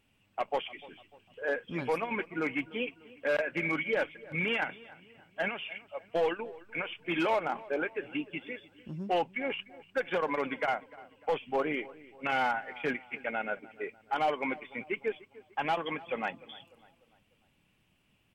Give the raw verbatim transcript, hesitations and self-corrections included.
απόσχησης. Ε, συμφωνώ με τη λογική ε, δημιουργίας μιας, ενός πόλου, ενός πυλώνα, θέλετε, διοίκησης, mm-hmm. ο οποίος δεν ξέρω μελλοντικά πώς μπορεί να εξελιχθεί και να αναδειχθεί. Ανάλογα με τις συνθήκες, ανάλογα με τις ανάγκες.